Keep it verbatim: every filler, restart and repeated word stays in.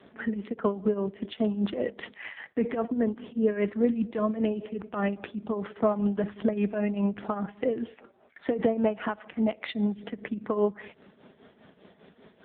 political will to change it. The government here is really dominated by people from the slave-owning classes, so they may have connections to people